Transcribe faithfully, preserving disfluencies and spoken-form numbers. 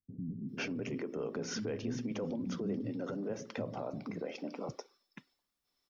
Mittelgebirges, welches wiederum zu den Inneren Westkarpaten gerechnet wird.